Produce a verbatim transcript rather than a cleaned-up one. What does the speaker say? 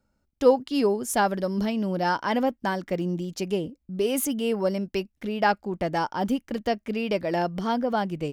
Tokyo ಸಾವಿರದ ಒಂಬೈನೂರ ಅರವತ್ತ್ನಾಲ್ಕರಿಂದೀಚೆಗೆ ಬೇಸಿಗೆ ಒಲಿಂಪಿಕ್ ಕ್ರೀಡಾಕೂಟದ ಅಧಿಕೃತ ಕ್ರೀಡೆಗಳ ಭಾಗವಾಗಿದೆ.